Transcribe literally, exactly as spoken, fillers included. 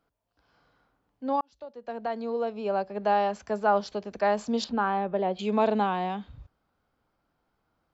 Ну а что ты тогда не уловила, когда я сказал, что ты такая смешная, блядь, юморная?